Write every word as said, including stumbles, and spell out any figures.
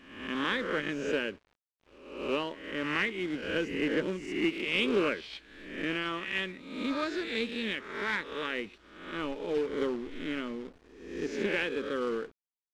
And my friend said, well, it might be because they don't speak English, you know, and he wasn't making it crack like, you know, oh, they're, you know, it's too bad that they're